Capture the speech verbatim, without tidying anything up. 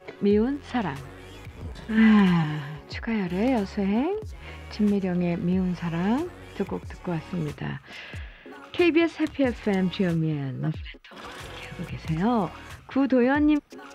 미운 사람. 아, 추가열의 여수행, 진미령의 미운 사랑 두 곡 듣고 왔습니다. 케이비에스 해피 에프엠 주현미의 러브레터 함께하고 계세요. 구도연님